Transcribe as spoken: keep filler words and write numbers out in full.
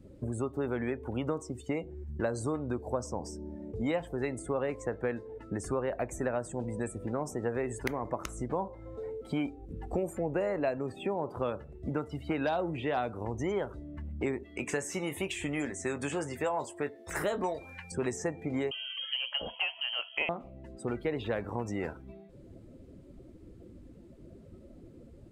vous auto-évaluer pour identifier la zone de croissance. Hier, je faisais une soirée qui s'appelle les soirées accélération business et finance et j'avais justement un participant qui confondait la notion entre identifier là où j'ai à grandir et, et que ça signifie que je suis nul. C'est deux choses différentes. Je peux être très bon sur les sept piliers sur lesquels j'ai à grandir.